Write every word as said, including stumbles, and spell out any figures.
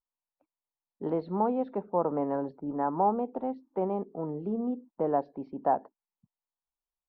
Les molles que formen els dinamòmetres tenen un límit d'elasticitat.